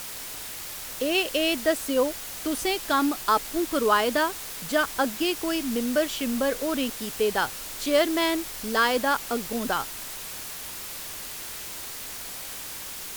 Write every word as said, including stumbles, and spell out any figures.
एह् एह् दस्सेओ तुसें कम्म आपूं करोआए दा जां अग्गें कोई मिंबर शिंबर होरें कीते दा चेयरमैन लाए दा अग्गों दा